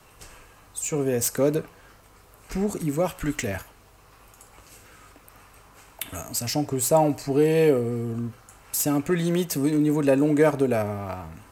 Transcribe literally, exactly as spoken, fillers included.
sur V S Code pour y voir plus clair. Voilà, sachant que ça, on pourrait... Euh, c'est un peu limite au niveau de la longueur de la,